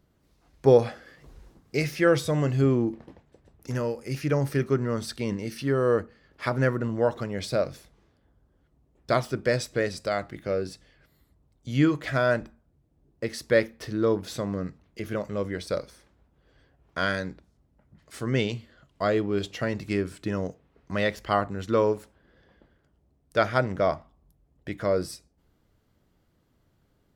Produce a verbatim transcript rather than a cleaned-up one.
But if you're someone who, you know, if you don't feel good in your own skin, if you're have never done work on yourself, that's the best place to start, because you can't expect to love someone if you don't love yourself. And for me, I was trying to give, you know, my ex-partners love that I hadn't got, because